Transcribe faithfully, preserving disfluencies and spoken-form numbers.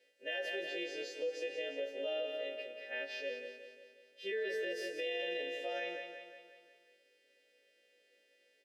And that's when Jesus looks at him with love and compassion. Here is this man in fine